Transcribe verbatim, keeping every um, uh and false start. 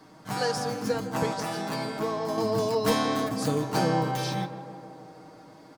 Blessings and peace to you all. So don't you